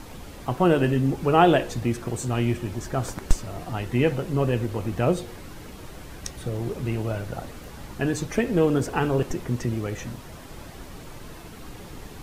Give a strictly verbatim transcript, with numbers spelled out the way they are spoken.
I'll point out that in, when I lecture these courses, I usually discuss this uh, idea, but not everybody does, so be aware of that. And it's a trick known as analytic continuation.